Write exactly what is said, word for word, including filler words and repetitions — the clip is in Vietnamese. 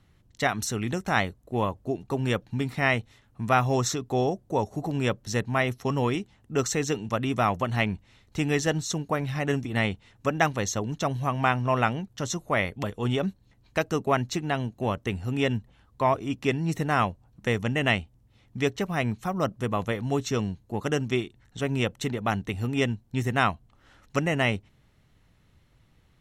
trạm xử lý nước thải của cụm công nghiệp Minh Khai và hồ sự cố của khu công nghiệp dệt may Phố Nối được xây dựng và đi vào vận hành, thì người dân xung quanh hai đơn vị này vẫn đang phải sống trong hoang mang lo lắng cho sức khỏe bởi ô nhiễm. Các cơ quan chức năng của tỉnh Hưng Yên có ý kiến như thế nào về vấn đề này? Việc chấp hành pháp luật về bảo vệ môi trường của các đơn vị, doanh nghiệp trên địa bàn tỉnh Hưng Yên như thế nào? Vấn đề này